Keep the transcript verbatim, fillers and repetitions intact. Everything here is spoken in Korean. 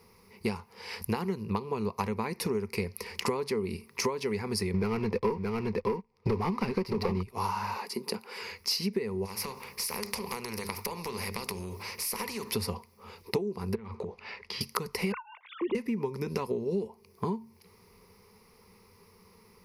야, 나는 막말로 아르바이트로 이렇게 드러저리, 드러저리 하면서 연명하는데, 어? 연명하는데, 어? 너 망가 아이가 진짜니? 와, 진짜 집에 와서 쌀통 안을 내가 펌블 해봐도 쌀이 없어서 도우 만들어갖고 기껏해야 랩이 먹는다고, 어?